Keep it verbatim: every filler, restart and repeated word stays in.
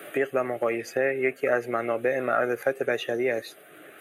تطبیق و مقایسه یکی از منابع معرفت بشری است.